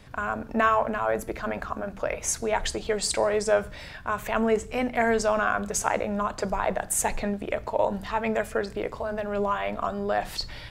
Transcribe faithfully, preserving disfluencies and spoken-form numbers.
Um, now, now it's becoming commonplace. We actually hear stories of uh, families in Arizona deciding not to buy that second vehicle, having their first vehicle and then relying on Lyft